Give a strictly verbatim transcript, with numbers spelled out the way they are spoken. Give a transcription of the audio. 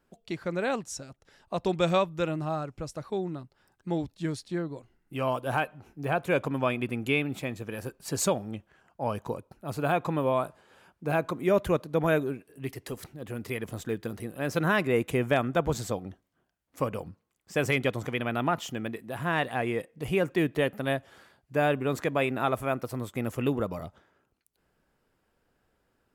och generellt sett att de behövde den här prestationen mot just Djurgården. Ja, det här, det här tror jag kommer vara en liten game changer för det säsong A I K. Alltså det här kommer vara det här kom, jag tror att de har riktigt tufft. Jag tror en tredje från slutet. En sån här grej kan ju vända på säsong för dem. Sen säger inte jag att de ska vinna varenda match nu, men det, det här är ju det helt uträknade. Där de ska bara in, alla förväntas att de ska in och förlora bara.